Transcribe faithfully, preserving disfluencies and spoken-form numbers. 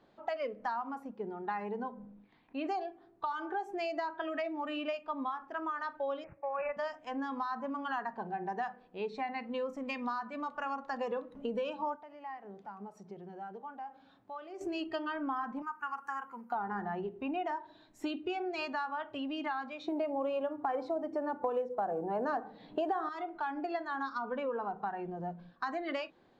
ഹോട്ടലിൽ താമസിക്കുന്നുണ്ടായിരുന്നു. ഇതിൽ കോൺഗ്രസ് നേതാക്കളുടെ മുറിയിലേക്ക് മാത്രമാണ് പോലീസ് പോയത് എന്ന് മാധ്യമങ്ങൾ അടക്കം കണ്ടത്. ഏഷ്യാനെറ്റ് ന്യൂസിന്റെ മാധ്യമ പ്രവർത്തകരും ഇതേ ഹോട്ടലിലായിരുന്നു താമസിച്ചിരുന്നത്. അതുകൊണ്ട് പോലീസ് നീക്കങ്ങൾ മാധ്യമ പ്രവർത്തകർക്കും കാണാനായി. പിന്നീട് സി പി എം നേതാവ് ടി വി രാജേഷിന്റെ മുറിയിലും പരിശോധിച്ചെന്ന് പോലീസ് പറയുന്നു. എന്നാൽ ഇത് ആരും കണ്ടില്ലെന്നാണ് അവിടെയുള്ളവർ പറയുന്നത്. അതിനിടെ